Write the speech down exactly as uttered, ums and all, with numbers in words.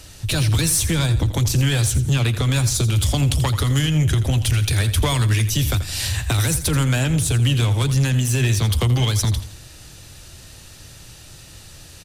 Kerche-Bresse-Suiray pour continuer à soutenir les commerces de trente-trois communes que compte le territoire. L'objectif reste le même, celui de redynamiser les centres-bourgs et centres